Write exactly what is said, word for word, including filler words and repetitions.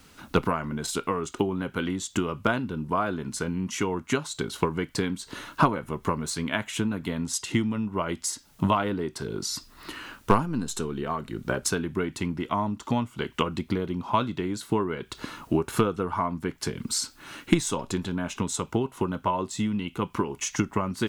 The Prime Minister urged all Nepalese to abandon violence and ensure justice for victims, however promising action against human rights violators. Prime Minister Oli argued that celebrating the armed conflict or declaring holidays for it would further harm victims. He sought international support for Nepal's unique approach to transition.